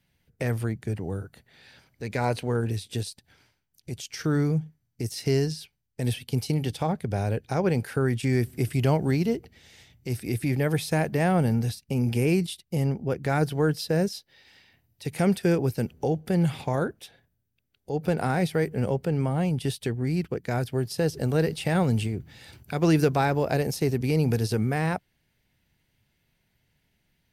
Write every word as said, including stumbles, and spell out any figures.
every good work. That God's word is just, it's true, it's his. And as we continue to talk about it, I would encourage you, if, if you don't read it, if if you've never sat down and just engaged in what God's word says, to come to it with an open heart, open eyes, right? An open mind, just to read what God's word says and let it challenge you. I believe the Bible, I didn't say at the beginning, but is a map